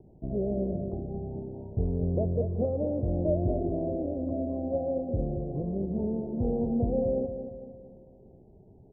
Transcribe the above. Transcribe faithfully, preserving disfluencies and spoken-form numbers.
But the colors fade away when the years will make